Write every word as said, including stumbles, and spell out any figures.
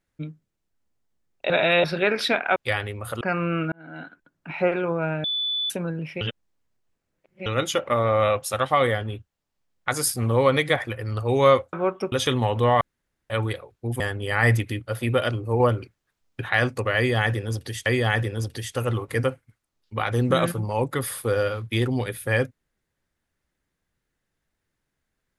آه، اشغال شقة يعني ما خل... كان آه، حلو آه، الموسم اللي فات. شغال شقة بصراحة يعني حاسس ان هو نجح لان هو برضه بلاش الموضوع قوي او أوفر. يعني عادي بيبقى فيه بقى اللي هو ال- الحياة الطبيعية، عادي الناس بتشتغل، عادي الناس بتشتغل وكده. وبعدين بقى في مم. المواقف آه، بيرموا إفيهات